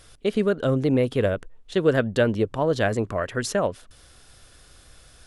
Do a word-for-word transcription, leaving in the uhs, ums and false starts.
If he would only make it up, she would have done the apologizing part herself.